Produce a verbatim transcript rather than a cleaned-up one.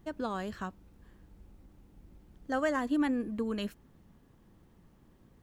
เรียบร้อยครับแล้วเวลาที่มันดูใน